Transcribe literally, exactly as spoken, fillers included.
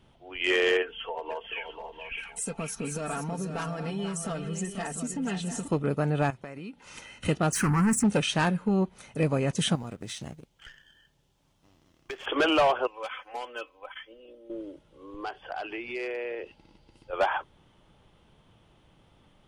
روی سوالات شما. سپاسگزارم. ما به بهانه سالروز تأسیس مجلس خبرگان رهبری خدمت شما هستیم تا شرح و روایت شما رو بشنویم. بسم الله الرحمن الرحیم. مسئله رهبری